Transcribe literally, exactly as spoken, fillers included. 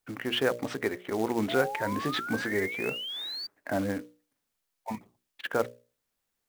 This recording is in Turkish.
Çünkü şey yapması gerekiyor. Vurulunca kendisi çıkması gerekiyor. Yani onu çıkart